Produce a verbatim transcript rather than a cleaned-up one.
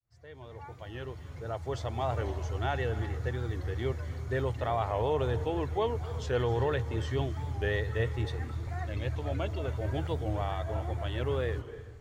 Tema de los compañeros de la Fuerza Armada Revolucionaria, del Ministerio del Interior, de los trabajadores, de todo el pueblo, se logró la extinción de, de este incendio. En estos momentos, de conjunto con, la, con los compañeros de